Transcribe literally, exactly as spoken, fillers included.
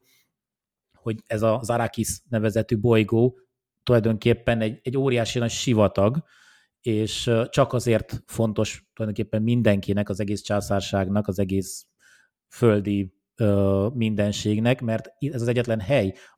hogy ez az Arrakis nevezetű bolygó tulajdonképpen egy, egy óriási nagy sivatag, és csak azért fontos tulajdonképpen mindenkinek, az egész császárságnak, az egész földi ö, mindenségnek, mert ez az egyetlen hely,